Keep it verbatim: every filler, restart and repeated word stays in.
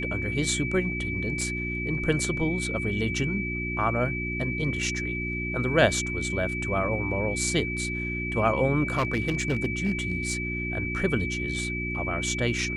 under his superintendence in principles of religion, honor, and industry, and the rest was left to our own moral sense, to our own comprehension of the duties and privileges of our station.